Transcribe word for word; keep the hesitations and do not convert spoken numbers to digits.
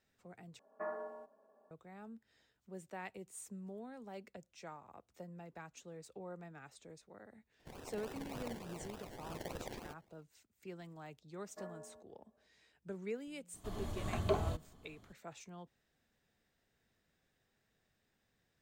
for entering the program was that it's more like a job than my bachelor's or my master's were. So it can be really easy to fall into this trap of feeling like you're still in school. But really, it's the beginning of a professional